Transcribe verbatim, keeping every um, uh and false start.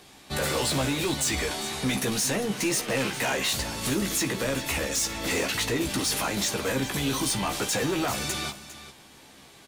Der Rosmarie Luziger mit dem Sentis Berggeist. Würziger Bergkäse, hergestellt aus feinster Bergmilch aus dem Appenzellerland.